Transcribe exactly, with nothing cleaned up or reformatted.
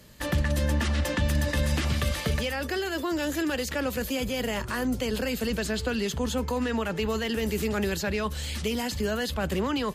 Y el alcalde de Cuenca, Ángel Mariscal, ofrecía ayer ante el rey Felipe sexto el discurso conmemorativo del veinticinco aniversario de las ciudades patrimonio.